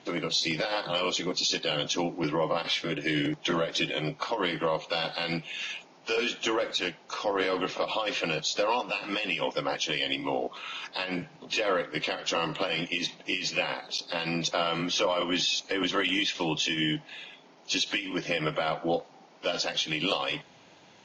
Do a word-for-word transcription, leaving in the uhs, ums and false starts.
So we got to see that, and I also got to sit down and talk with Rob Ashford, who directed and choreographed that. And those director, choreographer hyphenates, there aren't that many of them actually anymore. And Derek, the character I'm playing, is is that. And um, so I was, it was very useful to to speak with him about what that's actually like.